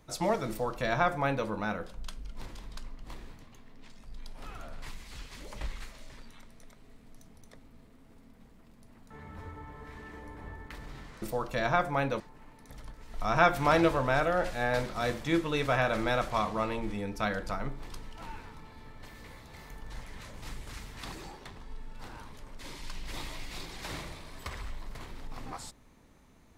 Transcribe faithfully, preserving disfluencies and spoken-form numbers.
It's more than four K. I have Mind Over Matter. four K. I have Mind Over. I have Mind Over Matter, and I do believe I had a mana pot running the entire time.